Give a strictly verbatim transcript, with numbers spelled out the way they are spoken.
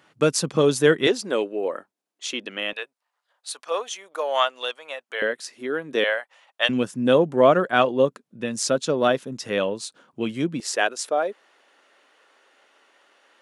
But suppose there is no war, she demanded. Suppose you go on living at barracks here and there, and with no broader outlook than such a life entails, will you be satisfied?